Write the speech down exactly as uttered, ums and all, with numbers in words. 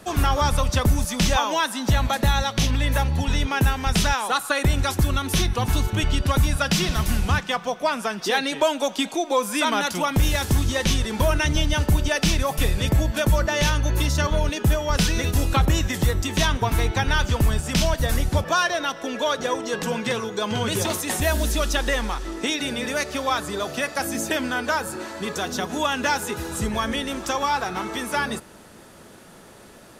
Mnawaza uchaguzi ujao, mwazi njia mbadala kumlinda mkulima na mazao. Sasa Iringa tuna msitu, afu speak tuagiza China. Hmm, maki hapo kwanza ncheke. Yani bongo kikubwa uzima tu. Mnatuambia tujiajiri, mbona nyinyi mkujiajiri? Okay, nikupe boda yangu kisha wewe unipe waziri. Nikukabidhi vyeti vyangu hangaika navyo mwezi moja. Niko pale na kungoja uje tuongee lugha moja. Mimi sio C C M sio Chadema, hili niliweke wazi. La ukiweka C C M na ndazi, nitachagua ndazi. Simwamini mtawala na mpinzani.